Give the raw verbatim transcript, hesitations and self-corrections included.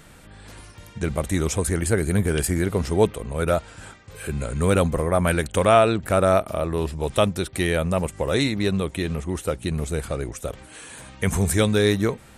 del Partido Socialista que tienen que decidir con su voto. No era, no era un programa electoral cara a los votantes que andamos por ahí viendo quién nos gusta, quién nos deja de gustar. En función de ello,